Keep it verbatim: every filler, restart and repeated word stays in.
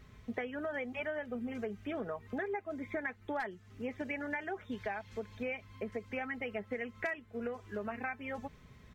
treinta y uno de enero del dos mil veintiuno. No es la condición actual, y eso tiene una lógica, porque efectivamente hay que hacer el cálculo lo más rápido posible